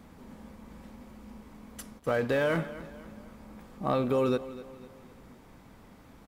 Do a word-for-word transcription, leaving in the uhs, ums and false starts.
Right there. I'll go to the